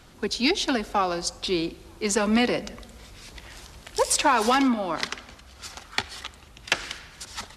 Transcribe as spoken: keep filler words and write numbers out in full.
which usually follows G, is omitted. Let's try one more.